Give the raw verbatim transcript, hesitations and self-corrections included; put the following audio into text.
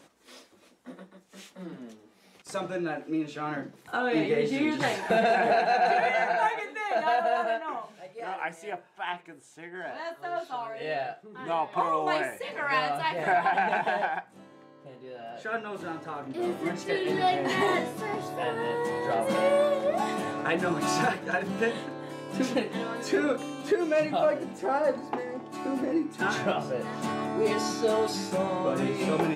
Something that me and Sean are oh, yeah, engaged you do your thing. Do your fucking thing. I don't want to know. No, I see a fucking cigarette. That's so sorry. Yeah. No, put oh, it away. my cigarettes. Oh, I yeah. Can't do that. Sean knows what I'm talking about. We're just gonna like that spend it, drop it. I know exactly. I've been too, too, too many fucking times, man. Too many times. Drop it. We're so sorry. Buddy, so many